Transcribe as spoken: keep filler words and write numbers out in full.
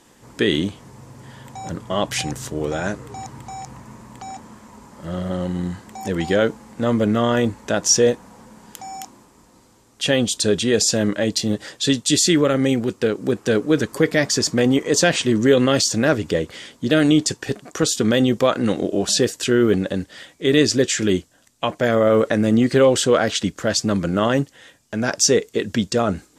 be an option for that. Um, there we go. Number nine, that's it. Change to G S M eighteen. So do you see what I mean with the with the with the quick access menu? It's actually real nice to navigate. You don't need to press the menu button or, or sift through, and and it is literally up arrow, and then you could also actually press number nine, and that's it. It'd be done.